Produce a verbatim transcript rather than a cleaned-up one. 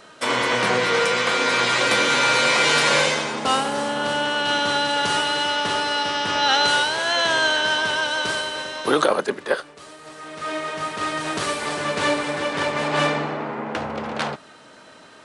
Bukan apa tapi dah.